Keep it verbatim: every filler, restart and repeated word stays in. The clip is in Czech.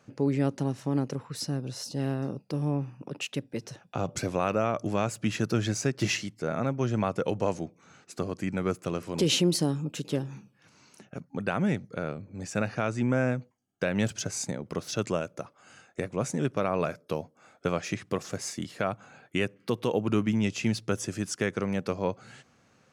používat telefon a trochu se prostě od toho odštěpit. A převládá u vás spíše to, že se těšíte, anebo že máte obavu z toho týdne bez telefonu? Těším se, určitě. Dámy, my se nacházíme téměř přesně uprostřed léta. Jak vlastně vypadá léto ve vašich profesích a je toto období něčím specifické, kromě toho,